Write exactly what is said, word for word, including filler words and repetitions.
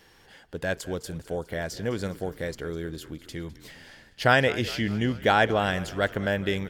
But that's what's in the forecast, and it was in the forecast earlier this week too. China issued new guidelines recommending